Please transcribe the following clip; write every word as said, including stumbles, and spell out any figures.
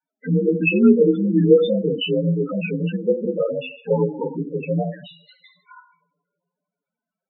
En el episodio aparecen diversas versiones de canciones interpretadas por los propios personajes.